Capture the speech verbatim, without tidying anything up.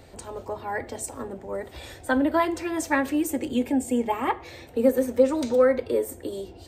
anatomical heart just on the board. So I'm going to go ahead and turn this around for you so that you can see that, because this visual board is a